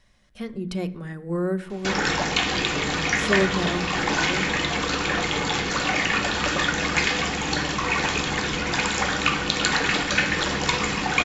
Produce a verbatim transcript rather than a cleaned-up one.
Can't you take my word for it? Killed my own father.